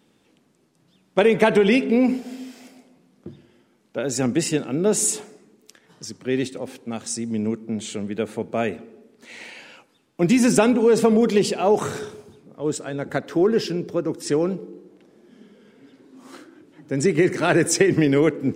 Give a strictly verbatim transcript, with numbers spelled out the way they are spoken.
Bei den Katholiken, da ist es ja ein bisschen anders. Sie predigt oft nach sieben Minuten schon wieder vorbei. Und diese Sanduhr ist vermutlich auch aus einer katholischen Produktion, denn sie geht gerade zehn Minuten.